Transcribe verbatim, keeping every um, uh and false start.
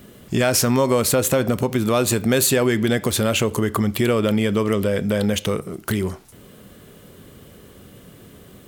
Ja sam mogao sad staviti na popis dvadeset Mesija, uvijek bi neko se našao ko bi komentirao da nije dobro ili da je, da je nešto krivo.